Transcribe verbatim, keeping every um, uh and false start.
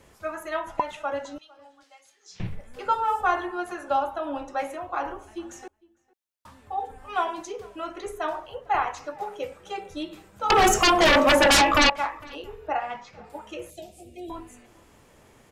para você não ficar de fora de nenhuma dessas dicas. E como é um quadro que vocês gostam muito, vai ser um quadro fixo com o nome de Nutrição em Prática. Por quê? Porque aqui todo esse conteúdo você vai colocar em prática, porque são conteúdos